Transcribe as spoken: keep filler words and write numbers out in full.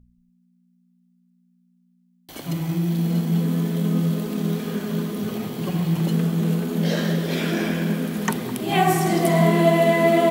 Yesterday,